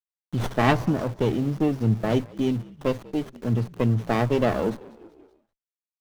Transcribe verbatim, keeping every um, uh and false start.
Die Straßen auf der Insel sind weitgehend befestigt und es können Fahrräder aus